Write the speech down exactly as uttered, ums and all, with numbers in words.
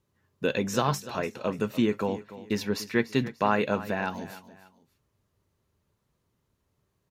The exhaust pipe of the vehicle is restricted by a valve.